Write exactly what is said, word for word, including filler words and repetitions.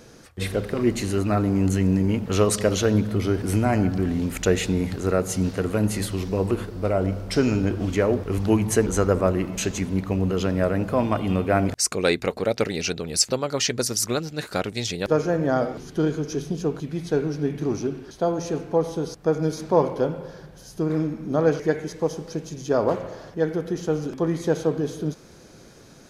Świadkowie ci zeznali między innymi, że oskarżeni, którzy znani byli im wcześniej z racji interwencji służbowych, brali czynny udział w bójce, zadawali przeciwnikom uderzenia rękoma i nogami. Z kolei prokurator Jerzy Duniec domagał się bezwzględnych kar więzienia. Zdarzenia, w których uczestniczą kibice różnych drużyn, stały się w Polsce pewnym sportem, z którym należy w jakiś sposób przeciwdziałać. Jak dotychczas policja sobie z tym